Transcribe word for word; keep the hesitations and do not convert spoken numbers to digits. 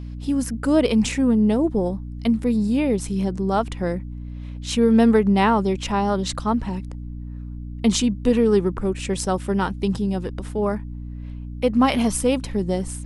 He was good and true and noble, and for years he had loved her. She remembered now their childish compact, and she bitterly reproached herself for not thinking of it before. It might have saved her this.